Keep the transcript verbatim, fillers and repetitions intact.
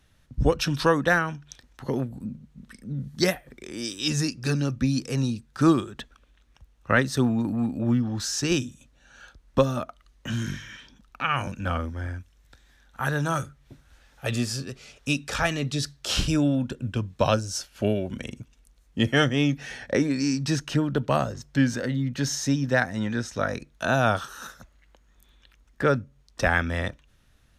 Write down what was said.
watch them throw down. Yeah, is it going to be any good? Right? So we, we will see. But I don't know, man. I don't know. I just, it kind of just killed the buzz for me. You know what I mean? It, it just killed the buzz. Because you just see that and you're just like, ugh. God damn it.